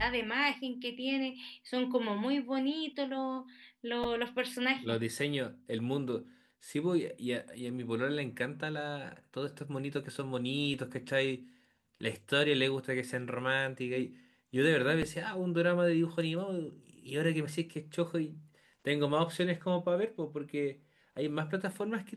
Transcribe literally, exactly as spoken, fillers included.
de imagen que tiene, son como muy bonitos los, los, los personajes. Los diseños, el mundo. Sí, voy, y a, y a mi polola le encanta la, todos estos monitos que son bonitos, ¿cachai? La historia le gusta que sean románticas. Y yo de verdad me decía, ah, un drama de dibujo animado. Y ahora que me decís que es chojo y tengo más opciones como para ver, pues, porque hay más plataformas que